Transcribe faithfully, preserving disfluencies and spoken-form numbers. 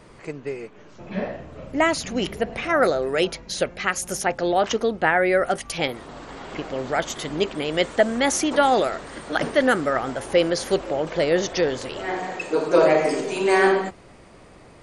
Last week, the parallel rate surpassed the psychological barrier of ten. People rushed to nickname it the Messi dollar, like the number on the famous football player's jersey. Doctora Cristina.